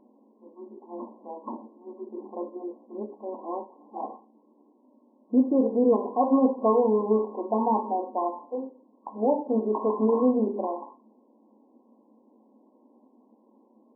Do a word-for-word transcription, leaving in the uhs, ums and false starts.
Теперь берем одну столовую ложку томатной пасты, восемьдесят миллилитров.